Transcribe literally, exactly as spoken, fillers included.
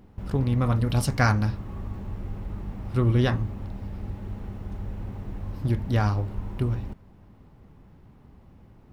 พรุ่งนี้มาวันหยุดราชการนะรู้หรือยังหยุดยาวด้วย